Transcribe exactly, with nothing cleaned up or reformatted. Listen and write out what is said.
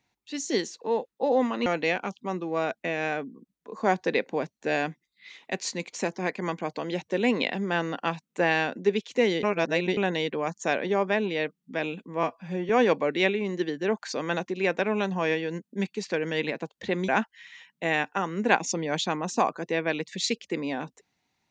Precis, och och om man gör det, att man då, eh, sköter det på ett, eh, ett snyggt sätt. Och här kan man prata om jättelänge, men att, eh, det viktiga är ju är ju då att så här, jag väljer väl vad hur jag jobbar, och det gäller ju individer också, men att i ledarrollen har jag ju en mycket större möjlighet att premiera, eh, andra som gör samma sak. Att jag är väldigt försiktig med att